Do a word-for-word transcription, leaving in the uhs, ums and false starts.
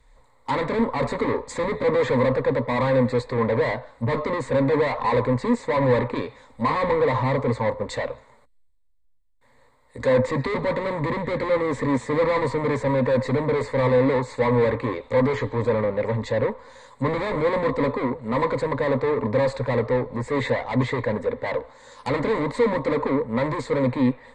అనంతరం అర్చకులు శని ప్రదోష వ్రతకథ పారాయణం చేస్తూ ఉండగా భక్తులు శ్రద్ధగా ఆలకించి స్వామివారికి మహామంగళ హారతులు సమర్పించారు. ఇక చిత్తూరు పట్టణం గిరింపేటలోని శ్రీ శివరామసుందరి సమేత చిదంబరేశ్వరాలయంలో స్వామివారికి ప్రదోష పూజలను నిర్వహించారు. ముందుగా మూలమూర్తులకు నమక చమకాలతో రుద్రాష్టకాలతో విశేష అభిషేకాన్ని జరిపారు. అనంతరం ఉత్సవమూర్తులకు నందీశ్వరునికి